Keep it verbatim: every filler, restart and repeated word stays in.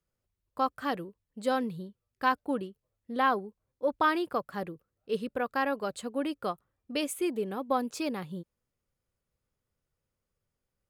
କଖାରୁ, ଜହ୍ନି, କାକୁଡ଼ି, ଲାଉ ଓ ପାଣିକଖାରୁ ଏହି ପ୍ରକାର ଗଛଗୁଡ଼ିକ ବେଶୀ ଦିନ ବଞ୍ଚେ ନାହିଁ ।